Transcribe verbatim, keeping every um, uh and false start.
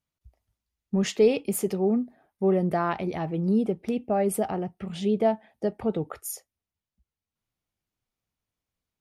Mustér e Sedrun vulan dar egl avegnir dapli peisa alla purschida da products.